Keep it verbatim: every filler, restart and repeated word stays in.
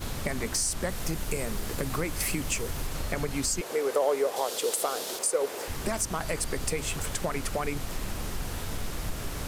and expected end, a great future. And when you seek me with all your heart, you'll find it. So that's my expectation for twenty twenty.